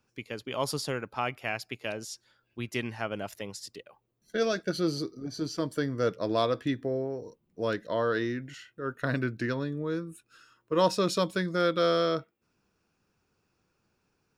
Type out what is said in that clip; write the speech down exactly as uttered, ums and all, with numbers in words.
because we also started a podcast because we didn't have enough things to do. I feel like this is this is something that a lot of people like our age are kind of dealing with, but also something that uh,